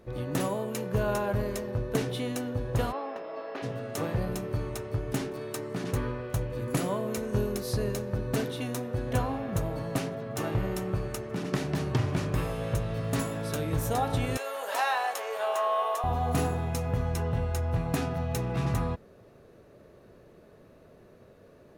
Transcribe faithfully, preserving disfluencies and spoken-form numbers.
You know you got it, but you don't win. You know you're elusive, but you don't know when. So you thought you had it all.